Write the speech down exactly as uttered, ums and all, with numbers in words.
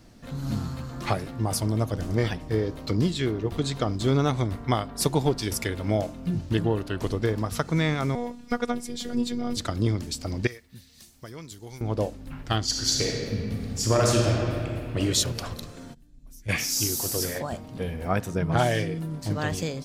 はい、まあ、そんな中でもね、はい、えー、っとにじゅうろくじかんじゅうななふん、まあ、速報値ですけれども、うん、でゴールということで、まあ、昨年あの中谷選手がにじゅうななじかんにふんでしたので、まあ、よんじゅうごふんほど短縮して素晴らしいタイムで、まあ、優勝ということで、えー、ありがとうございます、はい、素晴らしいです